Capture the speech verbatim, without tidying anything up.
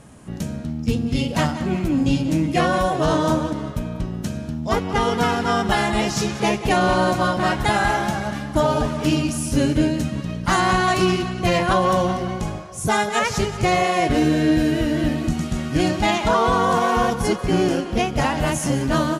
人間人形大人の真似して今日もまた恋する相手を探してる夢を作ってガラスの